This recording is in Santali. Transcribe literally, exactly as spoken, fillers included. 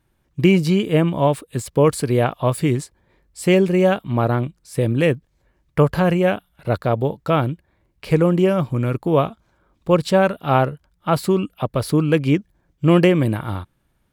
D G M of sports ᱨᱮᱭᱟᱜ ᱚᱯᱷᱤᱥ ᱥᱮᱞ ᱨᱮᱭᱟᱜ ᱢᱟᱨᱟᱝ ᱥᱮᱢᱞᱮᱫ ᱴᱚᱴᱷᱟ ᱨᱮᱭᱟᱜ ᱨᱟᱠᱟᱵᱚᱜ ᱠᱟᱱ ᱠᱷᱮᱞᱚᱸᱰᱤᱭᱟᱹ ᱦᱩᱱᱟᱹᱨ ᱠᱚᱣᱟᱜ ᱯᱚᱨᱪᱟᱨ ᱟᱨ ᱟᱹᱥᱩᱞ ᱟᱹᱯᱟᱹᱥᱩᱞ ᱞᱟᱹᱜᱤᱫ ᱱᱚᱸᱰᱮ ᱢᱮᱱᱟᱜᱼᱟ ᱾